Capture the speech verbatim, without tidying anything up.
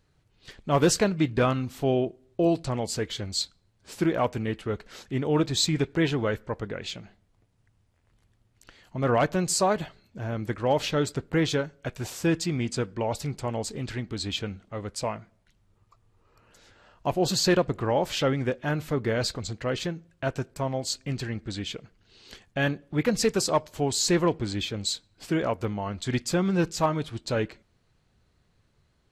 Now this can be done for all tunnel sections throughout the network in order to see the pressure wave propagation. On the right hand side, um, the graph shows the pressure at the thirty meter blasting tunnel's entering position over time. I've also set up a graph showing the ANFO gas concentration at the tunnel's entering position. And we can set this up for several positions throughout the mine to determine the time it would take